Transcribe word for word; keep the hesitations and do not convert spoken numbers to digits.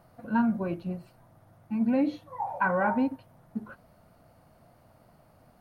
languages: English, Arabic, Ukrainian.